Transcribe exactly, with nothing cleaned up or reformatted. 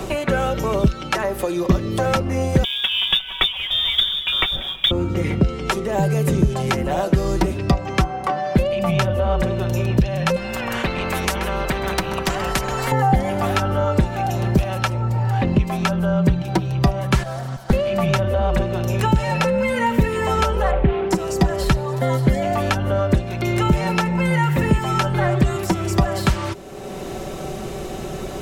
Die for you, I'll be. Today I get you, and I go there. If you love, we can give back. If you love, we can give back. If you love, we can give back. If you love, we can give back. If you love, we can give back. So special. If you love, we can give back. If you love, so special.